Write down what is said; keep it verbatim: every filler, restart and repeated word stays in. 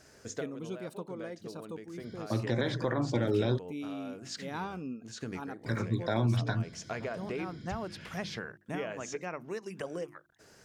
Και νομίζω ότι αυτό κολλάει και σε αυτό που είπες. Ok, ¿querés correr por al lado? Εάν αναπτύξουμε... Now it's pressure. Now I'm like, I gotta really deliver.